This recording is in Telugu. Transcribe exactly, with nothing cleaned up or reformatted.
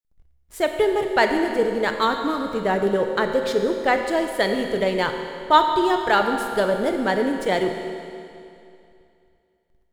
సెప్టెంబర్ పదిన జరిగిన ఆత్మాహుతి దాడిలో అధ్యక్షుడు కర్జాయ్ సన్నిహితుడైన పాక్టియా ప్రావిన్స్ గవర్నర్ మరణించారు.